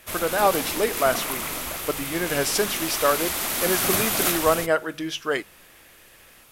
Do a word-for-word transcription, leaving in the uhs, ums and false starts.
suffered an outage late last week, but the unit has since restarted and is believed to be running at reduced rate.